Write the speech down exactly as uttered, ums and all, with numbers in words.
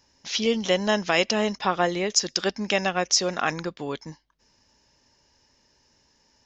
vielen Ländern weiterhin parallel zur dritten Generation angeboten.